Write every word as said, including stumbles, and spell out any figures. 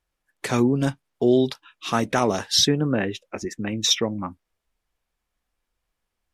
Kahuna Old Haidallah soon emerged as its main strongman.